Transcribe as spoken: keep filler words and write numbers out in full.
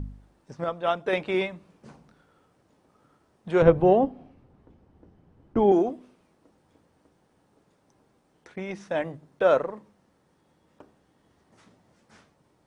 इसमें हम जानते हैं कि जो है वो टू थ्री सेंटर